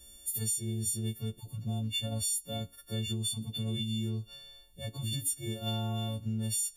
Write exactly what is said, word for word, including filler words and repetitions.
Jestli zvykli, pokud mám čas, tak každou sobotu nový díl, jako vždycky a dnes